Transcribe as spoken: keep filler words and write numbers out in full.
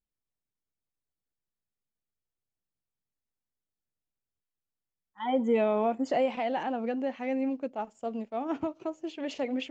عادي، هو مفيش اي حاجه. لا انا بجد الحاجه دي ممكن تعصبني، فاهمه؟ خلاص، مش مش مش